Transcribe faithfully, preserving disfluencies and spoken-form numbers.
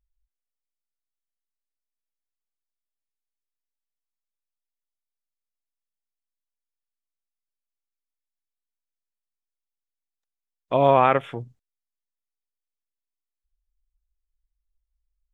اه عارفه.